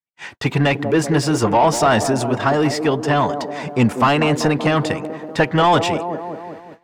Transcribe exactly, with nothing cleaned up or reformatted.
To connect businesses of all sizes with highly skilled talent in finance and accounting, technology,